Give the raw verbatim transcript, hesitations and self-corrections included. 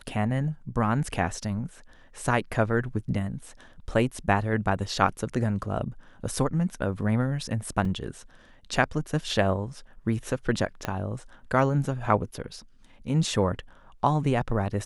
cannon, bronze castings, sight covered with dents, plates battered by the shots of the gun club, assortments of ramers and sponges, chaplets of shells, wreaths of projectiles, garlands of howitzers. In short, all the apparatus